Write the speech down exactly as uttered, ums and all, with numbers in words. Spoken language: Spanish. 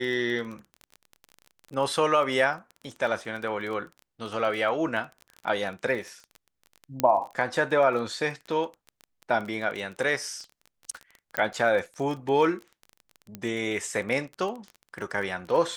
eh, no solo había instalaciones de voleibol, no solo había una, habían tres. Wow. Canchas de baloncesto también habían tres. Cancha de fútbol de cemento, creo que habían dos.